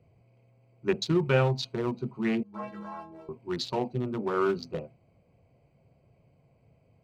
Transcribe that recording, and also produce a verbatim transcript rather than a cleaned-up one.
The two belts failed to create rider armor, resulting in the wearer's death.